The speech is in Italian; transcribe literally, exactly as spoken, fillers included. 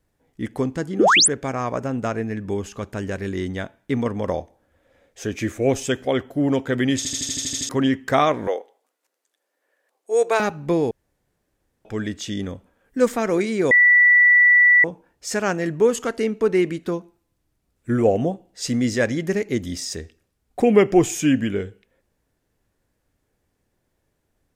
Il contadino si preparava ad andare nel bosco a tagliare legna e mormorò: «Se ci fosse qualcuno che venisse con il carro!» «Oh babbo!» Pollicino, «lo farò io! Sarà nel bosco a tempo debito!» L'uomo si mise a ridere e disse: «Com'è possibile?